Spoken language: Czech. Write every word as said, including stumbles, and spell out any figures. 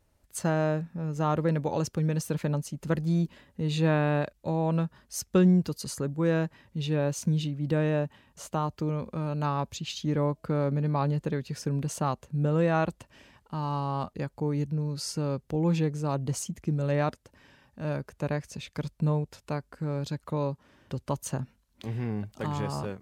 zároveň, nebo alespoň ministr financí tvrdí, že on splní to, co slibuje, že sníží výdaje státu na příští rok minimálně tedy o těch sedmdesát miliard a jako jednu z položek za desítky miliard, které chce škrtnout, tak řekl dotace. Mm-hmm, takže a... se